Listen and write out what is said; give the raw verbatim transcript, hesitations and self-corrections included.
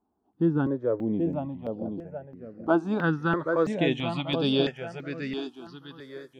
یه زن جوونی زن جوونی وزیر از زن خواست که اجازه بده یه اجازه بده یه اجازه بده